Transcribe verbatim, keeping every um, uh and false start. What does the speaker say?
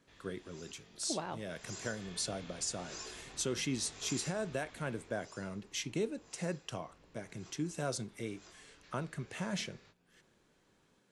great religions. Oh, wow. Yeah, comparing them side by side. So she's she's had that kind of background. She gave a TED Talk back in two thousand eight on compassion.